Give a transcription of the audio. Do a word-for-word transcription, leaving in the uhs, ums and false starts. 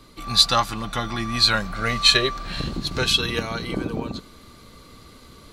and stuff and look ugly. These are in great shape, especially uh, even the ones